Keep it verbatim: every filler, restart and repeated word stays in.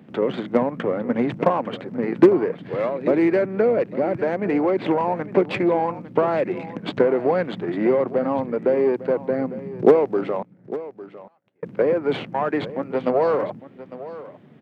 Santos has gone to him, and he's promised him he'd do this. Well, but he doesn't do it. God damn it, he waits along and puts you on Friday instead of Wednesday. You ought to have been on the day that that damn Wilbur's on. Wilbur's on. They're the smartest ones in the world.